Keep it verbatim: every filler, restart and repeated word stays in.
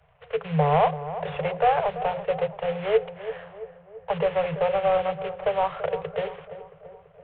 Stigma beschrieben und dann sehr detailliert. Und ich habe sowieso noch eine Notiz machen über das.